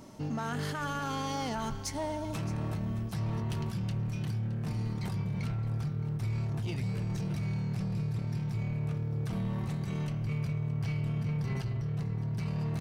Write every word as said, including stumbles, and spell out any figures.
my high octane. Get it.